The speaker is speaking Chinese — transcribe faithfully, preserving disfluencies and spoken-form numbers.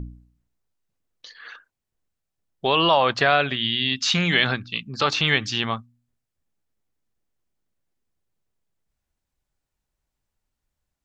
我老家离清远很近，你知道清远鸡吗？